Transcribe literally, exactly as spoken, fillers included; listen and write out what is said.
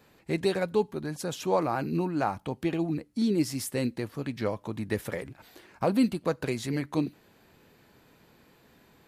ed il raddoppio del Sassuolo annullato per un inesistente fuorigioco di De Vrel. Al ventiquattresimo il con-